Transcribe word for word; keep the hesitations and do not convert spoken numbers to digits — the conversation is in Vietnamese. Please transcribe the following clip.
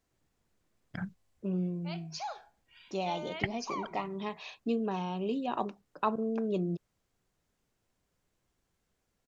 Ừm, chà, vậy tôi thấy cũng căng ha. Nhưng mà lý do ông ông nhìn